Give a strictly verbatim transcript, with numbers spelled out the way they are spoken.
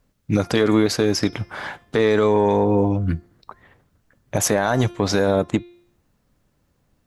No estoy orgulloso de decirlo, pero hace años, pues, o sea, tipo,